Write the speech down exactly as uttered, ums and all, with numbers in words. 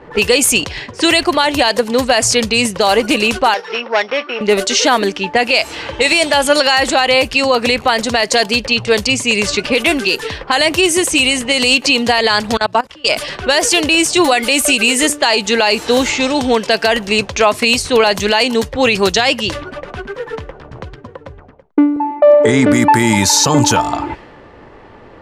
ਦਿੱਤੀ ਗਈ ਸੀ। ਸੂਰਯ ਕੁਮਾਰ ਯਾਦਵ ਨੂੰ ਵੈਸਟ ਇੰਡੀਜ਼ ਦੌਰੇ ਦੇ ਲਈ ਭਾਰਤ ਦੀ ਵਨਡੇ ਟੀਮ ਦੇ ਵਿੱਚ ਸ਼ਾਮਲ ਕੀਤਾ ਗਿਆ। ਇਹ ਵੀ ਅੰਦਾਜ਼ਾ ਲਗਾਇਆ ਜਾ ਰਿਹਾ ਹੈ ਕਿ ਉਹ ਅਗਲੇ ਪੰਜ ਮੈਚਾਂ ਦੀ ਟੀ ਟਵੈਂਟੀ ਸੀਰੀਜ਼ 'ਚ ਖੇਡਣਗੇ। ਹਾਲਾਂਕਿ ਇਸ ਸੀਰੀਜ਼ ਦੇ ਲਈ ਟੀਮ ਦਾ ਐਲਾਨ ਹੋਣਾ ਬਾਕੀ ਹੈ। ਵੈਸਟ ਇੰਡੀਜ਼ 'ਚ ਵਨਡੇ ਸੀਰੀਜ਼ ਸਤਾਈ ਜੁਲਾਈ ਤੋਂ ਸ਼ੁਰੂ ਹੋਣ ਤੱਕ ਦਲੀਪ ਟਰਾਫੀ सोलह जुलाई ਨੂੰ ਪੂਰੀ ਹੋ ਜਾਏਗੀ। A B P Sonja।